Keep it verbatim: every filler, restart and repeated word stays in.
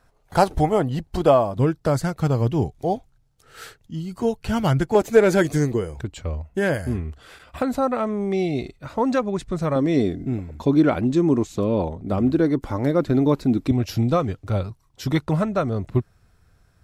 가서 보면 이쁘다, 넓다 생각하다가도 어? 이렇게 하면 안 될 것 같은데라는 생각이 드는 거예요. 그렇죠. 예. 음. 한 사람이 혼자 보고 싶은 사람이 음. 거기를 앉음으로써 남들에게 방해가 되는 것 같은 느낌을 준다면, 그러니까 주게끔 한다면 볼